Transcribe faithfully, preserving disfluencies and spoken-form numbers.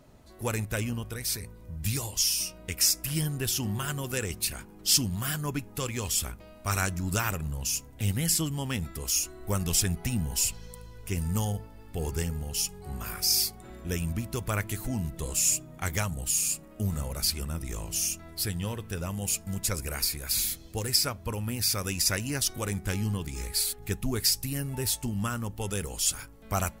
cuarenta y uno trece. Dios extiende su mano derecha, su mano victoriosa, para ayudarnos en esos momentos cuando sentimos que no podemos más. Le invito para que juntos hagamos una oración a Dios. Señor, te damos muchas gracias por esa promesa de Isaías cuarenta y uno diez, que tú extiendes tu mano poderosa para